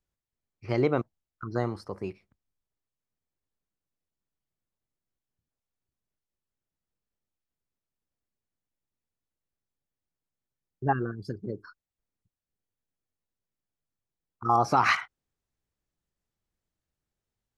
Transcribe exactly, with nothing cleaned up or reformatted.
غالبا زي مستطيل. لا لا مش الحيطة. اه صح.